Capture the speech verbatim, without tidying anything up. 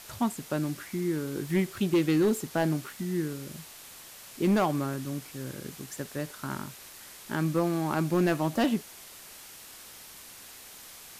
francs, c'est pas non plus, euh, vu le prix des vélos, c'est pas non plus euh, énorme. Donc, euh, donc ça peut être un, un, bon, un bon avantage.